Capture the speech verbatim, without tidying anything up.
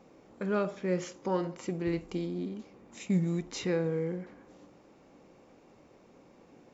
a lot of responsibility future